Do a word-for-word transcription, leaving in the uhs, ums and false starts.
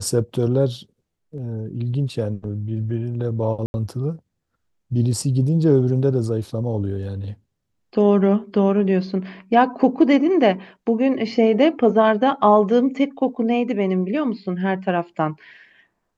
reseptörler e, ilginç yani birbiriyle bağlantılı. Birisi gidince öbüründe de zayıflama oluyor yani. Doğru, doğru diyorsun. Ya koku dedin de bugün şeyde pazarda aldığım tek koku neydi benim biliyor musun her taraftan?